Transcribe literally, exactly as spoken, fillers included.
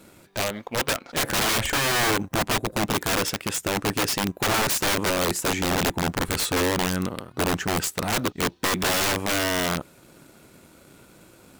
Tava me incomodando. É, cara, eu acho um pouco complicada essa questão, porque assim, quando eu estava estagiando como professor, né, no, durante o mestrado, eu pegava